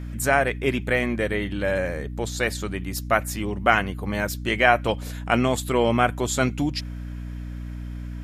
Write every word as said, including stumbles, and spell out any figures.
e riprendere il possesso degli spazi urbani, come ha spiegato al nostro Marco Santucci.